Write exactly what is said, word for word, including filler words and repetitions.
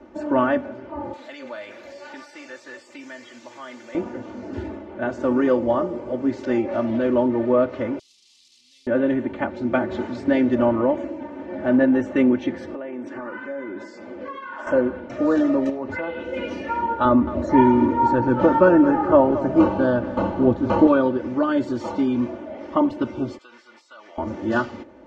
subscribe. Anyway, you can see there's a steam engine behind me. That's the real one. Obviously, I'm no longer working. I don't know who the Captain Baxter was named in honour of. And then this thing which explains how it goes. So, boiling the water um, to so, so burning the coal to heat the water's boiled. It rises steam, pumps the pistons, and so on. Yeah.